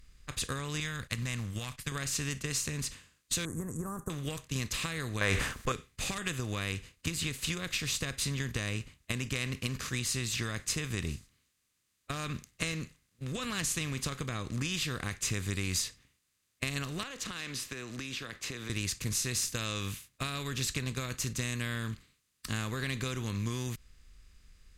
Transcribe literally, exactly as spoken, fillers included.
laps earlier and then walk the rest of the distance. So you know, you don't have to walk the entire way, but part of the way gives you a few extra steps in your day, and again, increases your activity. Um, and one last thing, we talk about leisure activities. And a lot of times the leisure activities consist of, oh, we're just going to go out to dinner. Uh, we're going to go to a movie.